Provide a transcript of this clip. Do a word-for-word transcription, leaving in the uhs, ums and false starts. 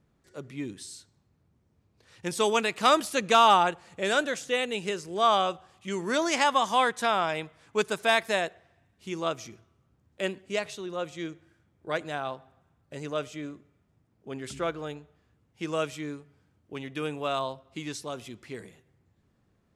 abuse. And so when it comes to God and understanding His love, you really have a hard time with the fact that He loves you. And He actually loves you right now, and He loves you when you're struggling. He loves you when you're doing well. He just loves you, period.